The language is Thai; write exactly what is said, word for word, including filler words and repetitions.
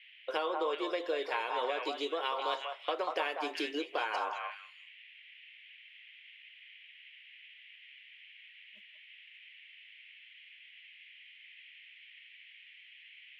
เขาโดยที่ไม่เคยถามว่าจริงๆว่าเอามาเขาต้องการจริงๆหรือเปล่า